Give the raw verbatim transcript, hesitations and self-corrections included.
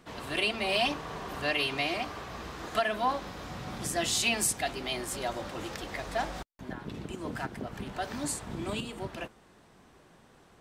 Време, време, прво, за женска димензија во политиката, на било каква припадност, но и во